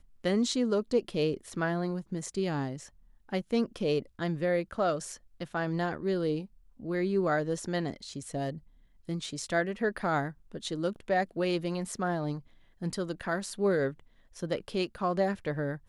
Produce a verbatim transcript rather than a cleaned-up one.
Then she looked at Kate, smiling with misty eyes. "I think, Kate, I'm very close, if I'm not really where you are this minute," she said. Then she started her car, but she looked back waving and smiling until the car swerved so that Kate called after her,